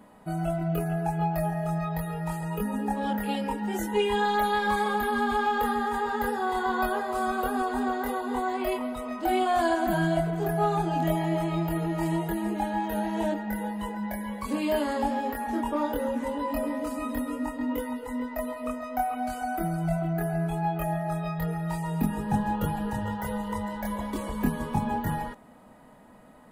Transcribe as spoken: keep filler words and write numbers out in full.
Walking this